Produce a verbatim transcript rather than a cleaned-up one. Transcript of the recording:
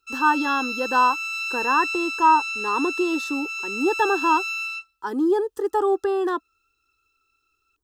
स्पर्धायां यदा कराटेका नामकेषु अन्यतमः अनियन्त्रितरूपेण